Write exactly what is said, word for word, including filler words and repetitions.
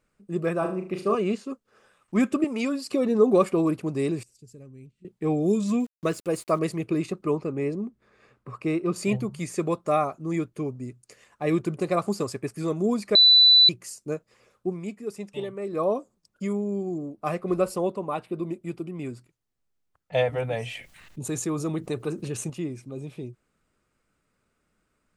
Liberdade em questão é isso. O YouTube Music, eu ele não gosto do algoritmo deles, sinceramente. Eu uso, mas pra escutar mais minha playlist pronta mesmo. Porque eu sinto uhum. que se eu botar no YouTube... Aí o YouTube tem aquela função, você pesquisa uma música, mix, né? O mix eu sinto que uhum. ele é melhor que o, a recomendação automática do YouTube Music. É verdade. Não sei se você usa muito tempo pra já sentir isso, mas enfim.